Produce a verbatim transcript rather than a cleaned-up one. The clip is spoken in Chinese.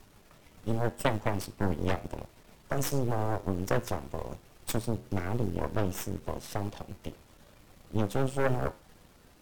因为状况是不一样的。但是呢，我们在讲的就是哪里有类似的相同点，也就是说呢，